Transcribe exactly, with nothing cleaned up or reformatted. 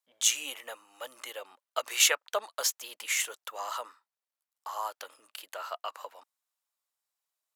जीर्णं मन्दिरम् अभिशप्तम् अस्तीति श्रुत्वाहम् आतङ्कितः अभवम्।